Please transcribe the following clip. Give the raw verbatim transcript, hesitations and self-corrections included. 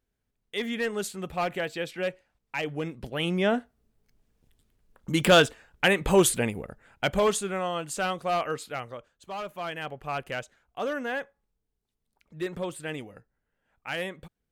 If you didn't listen to the podcast yesterday, I wouldn't blame you because I didn't post it anywhere. I posted it on SoundCloud or SoundCloud, Spotify and Apple Podcasts. Other than that, didn't post it anywhere. I didn't